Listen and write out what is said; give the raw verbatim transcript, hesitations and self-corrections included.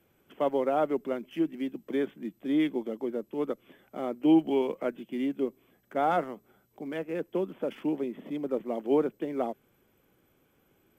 favorável, plantio devido ao preço de trigo, a coisa toda, adubo adquirido caro, como é que é toda essa chuva em cima das lavouras, tem lá